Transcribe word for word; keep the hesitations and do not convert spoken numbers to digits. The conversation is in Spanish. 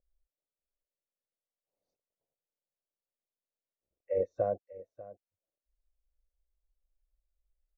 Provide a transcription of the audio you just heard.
Exacto, exacto.